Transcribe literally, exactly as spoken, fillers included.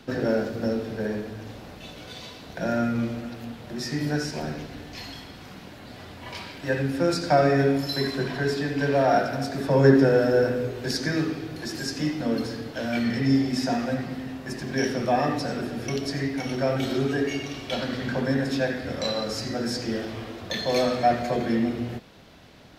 Uh, today. Um, have you seen this slide? Ja, den første krav, jeg fik fra Christian, det var, at han skulle få et uh, besked, hvis det skete noget um, inde i samling. Hvis det bliver for varmt eller for fugtigt, han vil godt vide det, så han kan komme ind og tjekke og se, hvad der sker, og prøve at rette problemet.